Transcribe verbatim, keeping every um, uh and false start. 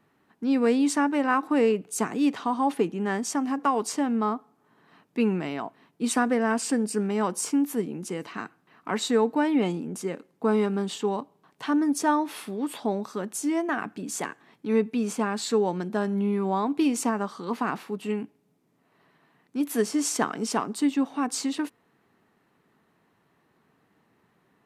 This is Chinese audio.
你以为伊莎贝拉会假意讨好斐迪南向他道歉吗？并没有，伊莎贝拉甚至没有亲自迎接他，而是由官员迎接。官员们说，他们将服从和接纳陛下，因为陛下是我们的女王陛下的合法夫君。你仔细想一想，这句话其实